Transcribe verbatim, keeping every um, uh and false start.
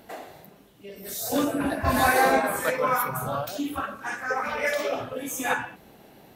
Untuk membayar sewa sifat acara kepolisian